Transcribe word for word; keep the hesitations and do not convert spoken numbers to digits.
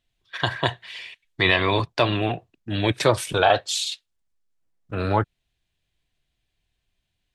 Mira, me gusta mu- mucho Flash, mu-